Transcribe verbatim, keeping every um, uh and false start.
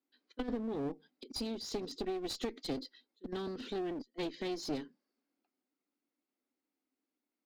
Furthermore, its use seems to be restricted to non-fluent aphasia.